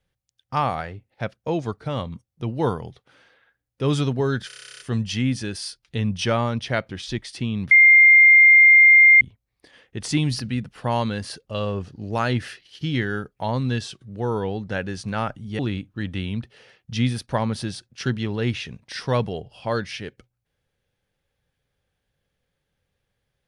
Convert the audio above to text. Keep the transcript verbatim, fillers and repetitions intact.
I have overcome the world. Those are the words from Jesus in John chapter sixteen. It seems to be the promise of life here on this world that is not yet fully redeemed. Jesus promises tribulation, trouble, hardship.